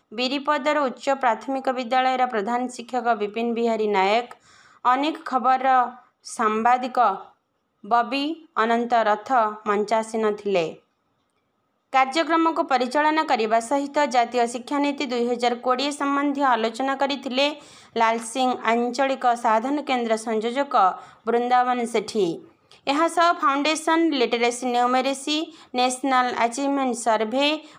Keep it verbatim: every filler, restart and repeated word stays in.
बिरिपदर उच्च प्राथमिक विद्यालयर प्रधान शिक्षक विपिन बिहारी नायक, अनेक खबर सांबादिक बबी अनंत रथ मंचासीन थिले। कार्यक्रम को परिचालना करने सहित जातीय शिक्षा नीति दुई हजार कोड़े संबंधी आलोचना करथिले लाल सिंह आंचलिक साधन केन्द्र संयोजक वृंदावन सेठी। यह foundation literacy numeracy national achievement सर्वे